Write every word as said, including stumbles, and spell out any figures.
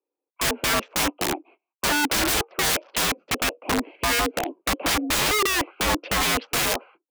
every second. And that's where it starts to get confusing, because then you say to yourself,